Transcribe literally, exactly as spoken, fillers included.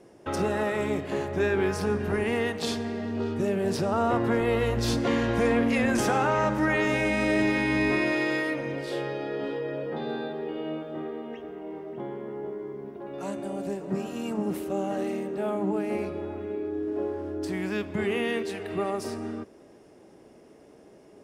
Day, there is a bridge, there is a bridge, there is a bridge. I know that we will find our way to the bridge across